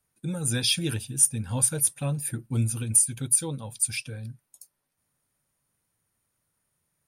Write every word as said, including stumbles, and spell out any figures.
immer sehr schwierig ist, den Haushaltsplan für unsere Institution aufzustellen.